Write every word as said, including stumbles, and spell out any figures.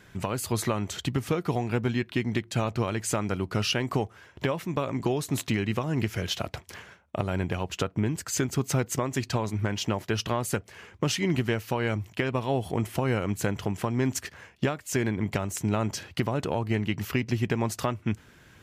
In Weißrussland. Die Bevölkerung rebelliert gegen Diktator Alexander Lukaschenko, der offenbar im großen Stil die Wahlen gefälscht hat. Allein in der Hauptstadt Minsk sind zurzeit zwanzigtausend Menschen auf der Straße. Maschinengewehrfeuer, gelber Rauch und Feuer im Zentrum von Minsk, Jagdszenen im ganzen Land, Gewaltorgien gegen friedliche Demonstranten.